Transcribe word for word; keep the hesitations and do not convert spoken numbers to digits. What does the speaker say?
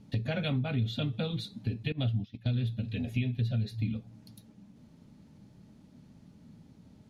Se cargan varios samples de temas musicales pertenecientes al estilo.